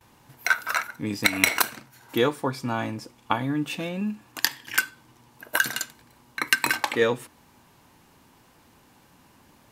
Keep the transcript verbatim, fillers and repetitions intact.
I'm using Gale Force nine's Iron Chain, Gale